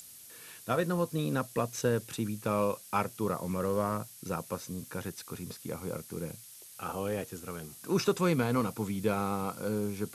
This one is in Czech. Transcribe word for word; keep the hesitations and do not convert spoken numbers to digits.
Dávid Novotný na place přivítal Artura Omarova, zápasníka řecko-římský. Ahoj, Arture. Ahoj, já tě zdravím. Už to tvoje jméno napovídá, že